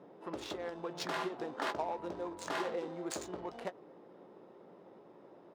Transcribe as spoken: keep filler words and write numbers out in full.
From sharing what you've given, all the notes you written, you assume we're kept.